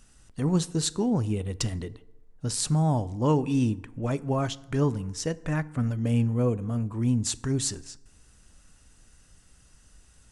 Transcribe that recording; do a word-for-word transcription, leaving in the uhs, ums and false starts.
There was the school he had attended, a small, low-eaved, whitewashed building set back from the main road among green spruces.